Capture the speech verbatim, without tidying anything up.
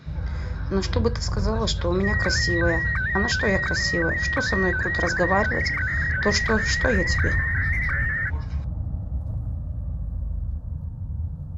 Ну, что бы ты сказала, что у меня красивая? А на что я красивая? Что со мной круто разговаривать? То, что, что я тебе?